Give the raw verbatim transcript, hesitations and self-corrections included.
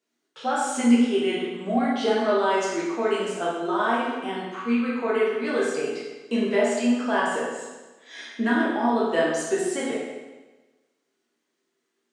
Plus syndicated more generalized recordings of live and pre-recorded real estate investing classes. Not all of them specific